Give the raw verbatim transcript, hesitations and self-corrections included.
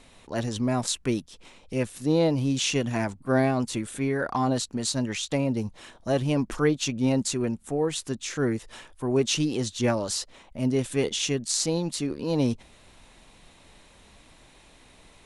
let his mouth speak. If then he should have ground to fear honest misunderstanding, let him preach again to enforce the truth for which he is jealous. And if it should seem to any